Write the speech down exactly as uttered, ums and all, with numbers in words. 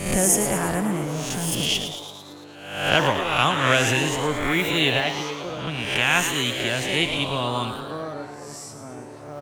Does it had a manual transmission? Several mountain residents were briefly evacuated from a gas leak yesterday. People along